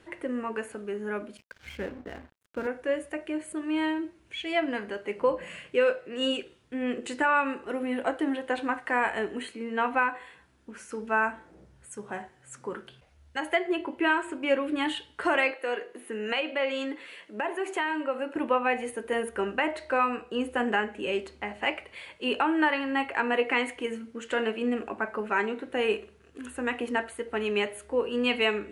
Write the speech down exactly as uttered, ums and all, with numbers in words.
Jak tym mogę sobie zrobić krzywdę? Skoro to jest takie w sumie przyjemne w dotyku. I, i mm, czytałam również o tym, że ta szmatka muślinowa usuwa suche skórki. Następnie kupiłam sobie również korektor z Maybelline. Bardzo chciałam go wypróbować, jest to ten z gąbeczką Instant Anti-Age Effect i on na rynek amerykański jest wypuszczony w innym opakowaniu. Tutaj są jakieś napisy po niemiecku i nie wiem,